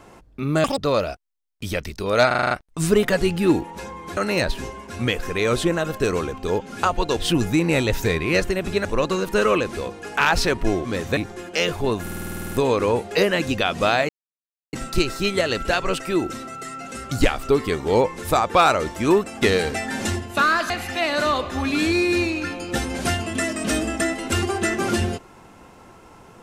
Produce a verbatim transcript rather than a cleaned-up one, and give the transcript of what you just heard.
Μέχρι τώρα. Γιατί τώρα βρήκα την Q. Κοινωνία σου. Με χρέωση ένα δευτερόλεπτο από το σου δίνει ελευθερία στην επικοινωνία. Πρώτο δευτερόλεπτο. Άσε που με δε έχω δώρο ένα γιγαμπάιτ και χίλια λεπτά προς Q. Γι' αυτό κι εγώ θα πάρω Q και... Θα σε φέρω πουλί.